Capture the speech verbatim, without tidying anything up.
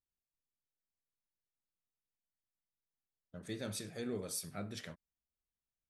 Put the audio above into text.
كان في تمثيل حلو بس محدش كان.